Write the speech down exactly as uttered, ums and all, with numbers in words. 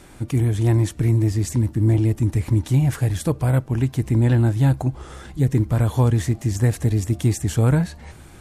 Ο κύριος Γιάννης Πρίντεζης στην επιμέλεια την τεχνική. Ευχαριστώ πάρα πολύ και την Έλενα Διάκου για την παραχώρηση της δεύτερης δικής της ώρας.